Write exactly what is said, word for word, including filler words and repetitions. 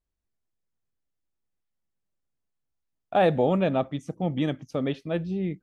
Ah, é bom, né? Na pizza combina, principalmente na de